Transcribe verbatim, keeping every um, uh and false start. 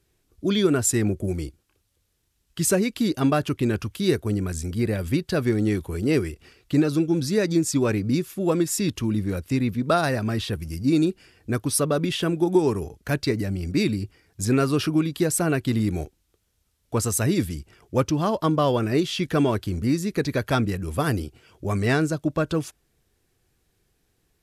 ulio na sehemu kumi. Kisa hiki ambacho kinatukia kwenye mazingira ya vita vya wenyewe kwa wenyewe kinazungumzia jinsi uharibifu wa misitu ulivyoathiri vibaya maisha vijijini na kusababisha mgogoro kati ya jamii mbili zinazoshughulikia sana kilimo. Kwa sasa hivi, watu hao ambao wanaishi kama wakimbizi katika kambi ya Dovani wameanza kupata ufu